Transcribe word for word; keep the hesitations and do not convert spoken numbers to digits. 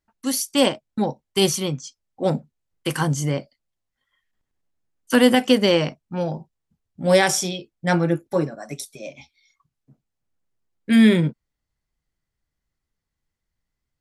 プして、もう電子レンジオンって感じで、それだけでもう、もやしナムルっぽいのができて、うん。